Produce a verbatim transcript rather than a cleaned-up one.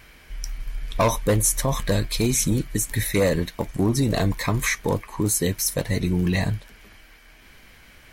Auch Bens Tochter Casey ist gefährdet, obwohl sie in einem Kampfsportkurs Selbstverteidigung lernt.